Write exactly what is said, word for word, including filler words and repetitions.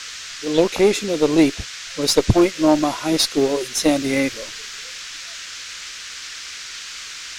The location of the leap was the Point Loma High School in San Diego.